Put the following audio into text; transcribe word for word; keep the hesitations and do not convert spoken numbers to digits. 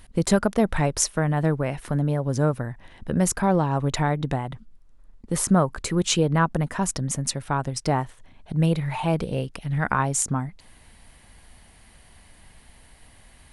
They took up their pipes for another whiff when the meal was over, but Miss Carlyle retired to bed. The smoke, to which she had not been accustomed since her father's death, had made her head ache and her eyes smart.